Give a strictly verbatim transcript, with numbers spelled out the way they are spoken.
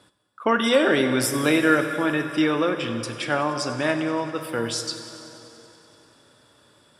Cordieri was later appointed theologian to Charles Emmanuel the First.